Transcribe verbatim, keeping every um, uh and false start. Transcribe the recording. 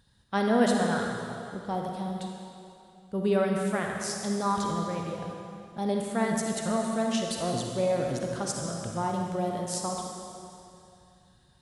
I know it, madame, replied the Count. But we are in France, and not in Arabia. And in France, eternal friendships are as rare as the custom of dividing bread and salt.